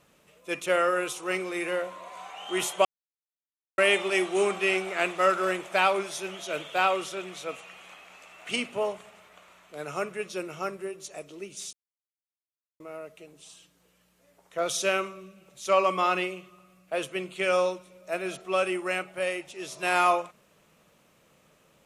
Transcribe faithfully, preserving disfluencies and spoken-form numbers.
The terrorist ringleader responded bravely, wounding and murdering thousands and thousands of people and hundreds and hundrds, at least, Americans. Qasem Soleimani has been killed, and his bloody rampage is now